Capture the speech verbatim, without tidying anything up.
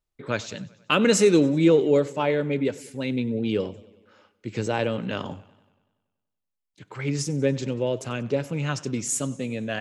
question. I'm going to say the wheel or fire, maybe a flaming wheel, because I don't know. The greatest invention of all time definitely has to be something in that